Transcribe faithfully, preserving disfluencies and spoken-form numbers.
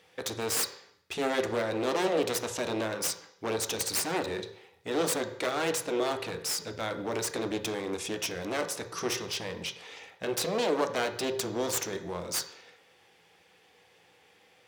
to this period where not only does the Fed announce what it's just decided, it also guides the markets about what it's going to be doing in the future, and that's the crucial change. And to me, what that did to Wall Street was